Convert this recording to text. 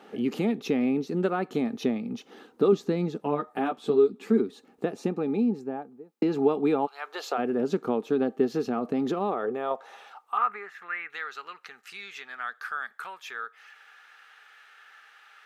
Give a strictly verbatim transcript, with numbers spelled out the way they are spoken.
you can't change and that I can't change. Those things are absolute truths. That simply means that this is what we all have decided as a culture, that this is how things are. Now, obviously, there is a little confusion in our current culture